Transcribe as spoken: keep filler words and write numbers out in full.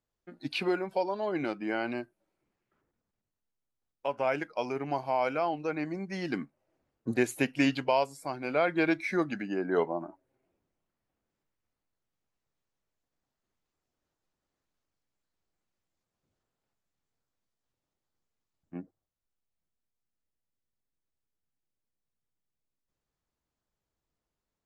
İki bölüm falan oynadı yani. Adaylık alır mı hala ondan emin değilim. Destekleyici bazı sahneler gerekiyor gibi geliyor bana. Hı.